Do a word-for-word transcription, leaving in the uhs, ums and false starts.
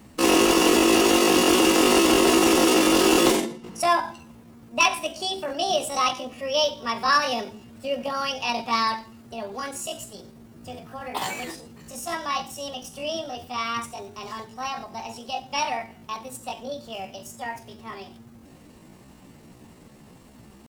So that's the key for me, is that I can create my volume through going at about, you know, one sixty to the quarter note, which to some might seem extremely fast and, and unplayable, but as you get better at this technique here, it starts becoming